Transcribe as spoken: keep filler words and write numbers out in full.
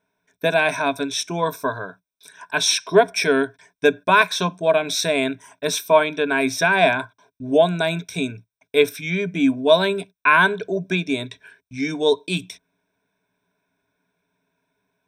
that I have in store for her. A scripture that backs up what I'm saying is found in Isaiah one nineteen. If you be willing and obedient, you will eat.